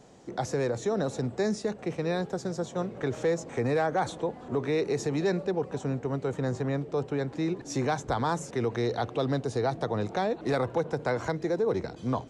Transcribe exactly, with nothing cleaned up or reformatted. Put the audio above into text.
aseveraciones o sentencias que generan esta sensación que el F E S genera gasto, lo que es evidente porque es un instrumento de financiamiento estudiantil, si gasta más que lo que actualmente se gasta con el C A E, y la respuesta es tajante y categórica, no.